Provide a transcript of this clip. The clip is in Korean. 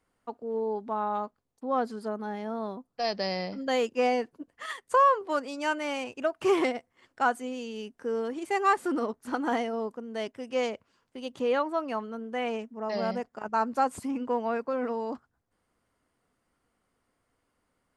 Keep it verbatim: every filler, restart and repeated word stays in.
하고 막 도와주잖아요. 네네. 근데 이게 처음 본 인연에 이렇게까지 그 희생할 수는 없잖아요. 근데 그게 그게 개연성이 없는데 뭐라고 해야 네. 될까? 남자 주인공 얼굴로